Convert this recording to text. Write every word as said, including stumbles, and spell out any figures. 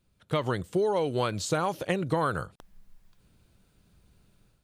covering four oh one South and Garner.